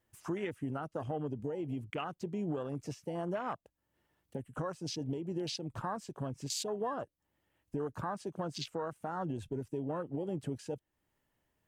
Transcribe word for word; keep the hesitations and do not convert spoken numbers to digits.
free, if you're not the home of the brave, you've got to be willing to stand up. Doctor Carson said, maybe there's some consequences. So what? There were consequences for our founders, but if they weren't willing to accept